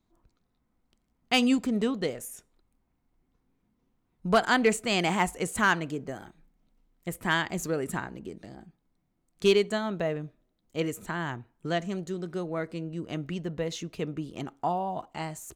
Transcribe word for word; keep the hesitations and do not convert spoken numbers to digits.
And you can do this. But understand it has it's time to get done. It's time. It's really time to get done. Get it done, baby. It is time. Let him do the good work in you and be the best you can be in all aspects.